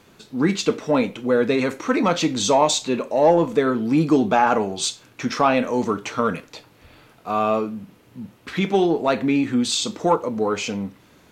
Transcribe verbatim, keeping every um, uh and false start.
reached a point where they have pretty much exhausted all of their legal battles to try and overturn it. Uh, people like me who support abortion